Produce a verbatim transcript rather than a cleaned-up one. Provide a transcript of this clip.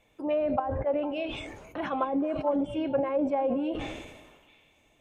में बात करेंगे। हमारे लिए पॉलिसी बनाई जाएगी